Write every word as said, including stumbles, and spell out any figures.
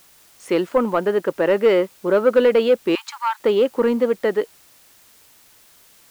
Cellphone வந்ததுக்கு பிறகு உறவுகளிடையே பேச்சுவார்த்தையே குறைந்து விட்டது.